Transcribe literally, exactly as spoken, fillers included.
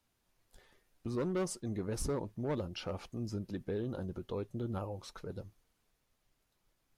Besonders in Gewässer- und Moorlandschaften sind Libellen eine bedeutende Nahrungsquelle.